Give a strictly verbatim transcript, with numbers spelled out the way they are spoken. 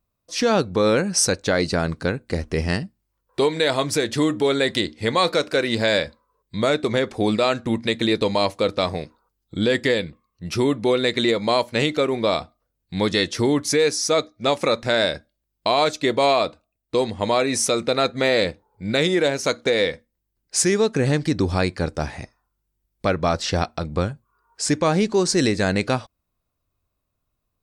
शाह अकबर सच्चाई जानकर कहते हैं, तुमने हमसे झूठ बोलने की हिमाकत करी है। मैं तुम्हें फूलदान टूटने के लिए तो माफ करता हूं, लेकिन झूठ बोलने के लिए माफ नहीं करूंगा। मुझे झूठ से सख्त नफरत है। आज के बाद तुम हमारी सल्तनत में नहीं रह सकते। सेवक रहम की दुहाई करता है, पर बादशाह अकबर सिपाही को उसे ले जाने का